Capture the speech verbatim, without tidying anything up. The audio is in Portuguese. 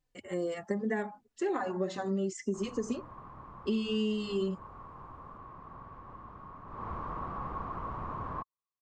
É, até me dá, sei lá, eu achava meio esquisito assim. E